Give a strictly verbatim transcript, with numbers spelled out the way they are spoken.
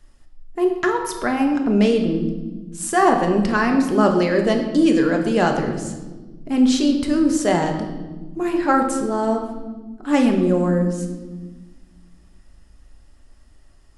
Then out sprang a maiden, seven times lovelier than either of the others, and she too said, "My heart's love, I am yours."